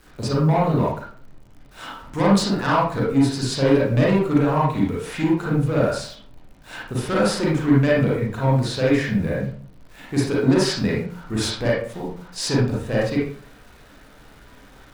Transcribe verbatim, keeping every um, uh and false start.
as a monologue. Bronson Alcott used to say that many could argue but few converse. The first thing to remember in conversation, then, is that listening, respectful, sympathetic,